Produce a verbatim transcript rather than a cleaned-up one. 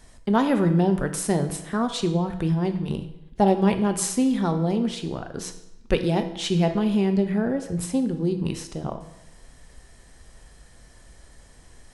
and I have remembered since how she walked behind me, that I might not see how lame she was, but yet she had my hand in hers and seemed to lead me still.